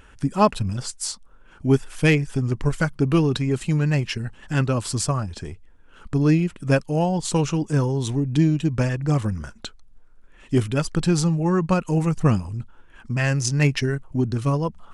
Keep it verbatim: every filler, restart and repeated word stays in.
The optimists, with faith in the perfectibility of human nature and of society, believed that all social ills were due to bad government. If despotism were but overthrown, man's nature would develop